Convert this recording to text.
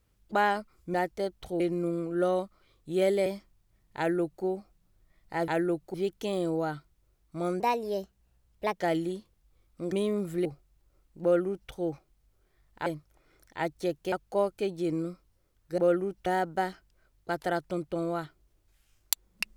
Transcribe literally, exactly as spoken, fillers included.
Ba natetro enung lo yele aloko aloko viekenwa mondalie plakali mimvle bolutro acheke ako kejenu bolutaba patra tontonwa.